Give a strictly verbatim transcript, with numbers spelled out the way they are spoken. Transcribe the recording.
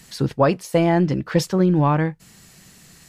with white sand and crystalline water.